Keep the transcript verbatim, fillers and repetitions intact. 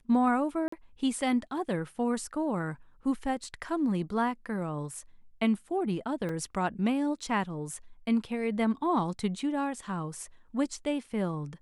Moreover, he sent other fourscore, who fetched comely black girls, and forty others brought male chattels, and carried them all to Judar's house, which they filled.